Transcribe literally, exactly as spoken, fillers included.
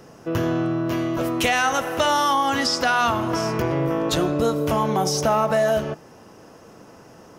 of California stars, jumping from my star bed.